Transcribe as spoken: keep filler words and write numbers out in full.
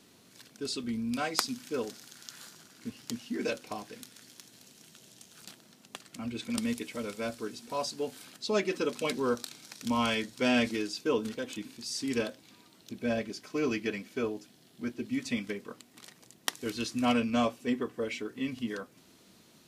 This will be nice and filled. You can hear that popping. I'm just going to make it try to evaporate as possible so I get to the point where my bag is filled. You can actually see that the bag is clearly getting filled with the butane vapor. There's just not enough vapor pressure in here